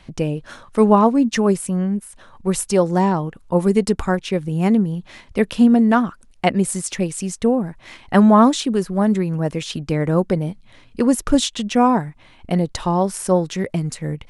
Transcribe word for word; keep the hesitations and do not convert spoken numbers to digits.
day. For while rejoicings were still loud over the departure of the enemy, there came a knock at Missus Tracy's door, and while she was wondering whether she dared open it, it was pushed ajar, and a tall soldier entered.